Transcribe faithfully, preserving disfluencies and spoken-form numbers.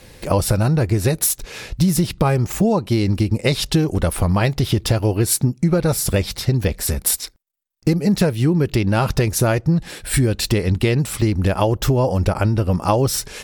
auseinandergesetzt, die sich beim Vorgehen gegen echte oder vermeintliche Terroristen über das Recht hinwegsetzt. Im Interview mit den Nachdenkseiten führt der in Genf lebende Autor unter anderem aus,